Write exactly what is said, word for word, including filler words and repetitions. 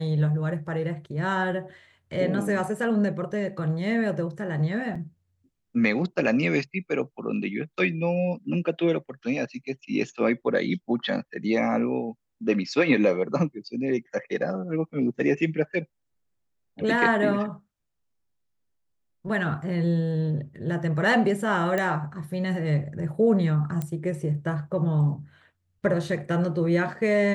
y los lugares para ir a esquiar. Eh, no sé, Uh, ¿haces algún deporte con nieve o te gusta la nieve? Me gusta la nieve, sí, pero por donde yo estoy no, nunca tuve la oportunidad, así que si esto hay por ahí, pucha, sería algo de mis sueños, la verdad, aunque suene exagerado, algo que me gustaría siempre hacer. Así que sí, Claro. Bueno, el- la temporada empieza ahora a fines de, de junio, así que si estás como proyectando tu viaje,